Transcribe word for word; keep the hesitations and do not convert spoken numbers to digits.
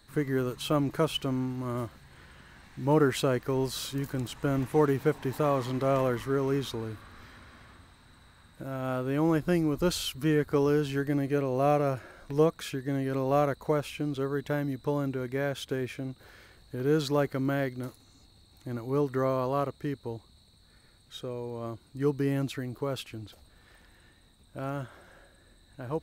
Figure that some custom uh, motorcycles you can spend forty, fifty thousand dollars real easily. Uh, the only thing with this vehicle is you're going to get a lot of looks, you're going to get a lot of questions every time you pull into a gas station. It is like a magnet, and it will draw a lot of people, so uh, you'll be answering questions. Uh, I hope